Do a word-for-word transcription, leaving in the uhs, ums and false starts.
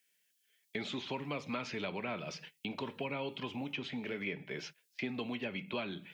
En sus formas más elaboradas incorpora otros muchos ingredientes, siendo muy habitual